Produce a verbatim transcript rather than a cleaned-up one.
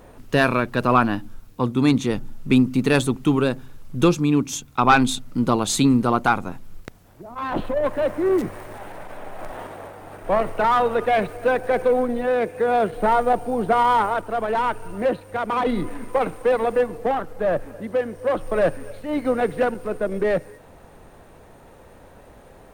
Terra catalana, el diumenge vint-i-tres d'octubre, dos minuts abans de les cinc de la tarda. Ja sóc aquí, per tal d'aquesta Catalunya que s'ha de posar a treballar més que mai per fer-la ben forta i ben pròspera, sigui un exemple també